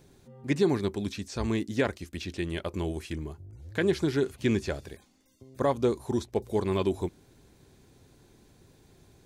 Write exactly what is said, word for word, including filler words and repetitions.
Где можно получить самые яркие впечатления от нового фильма? Конечно же, в кинотеатре. Правда, хруст попкорна над ухом